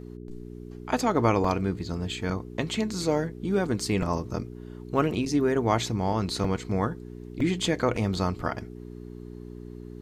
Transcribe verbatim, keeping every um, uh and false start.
I talk about a lot of movies on this show, and chances are you haven't seen all of them. Want an easy way to watch them all and so much more? You should check out Amazon Prime.